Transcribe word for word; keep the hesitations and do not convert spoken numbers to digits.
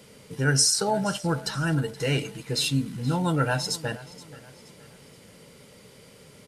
There is so much more time in the day because she no longer has to spend